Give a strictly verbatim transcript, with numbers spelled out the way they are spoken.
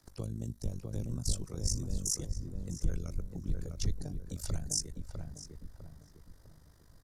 Actualmente alterna su residencia entre la República Checa y Francia.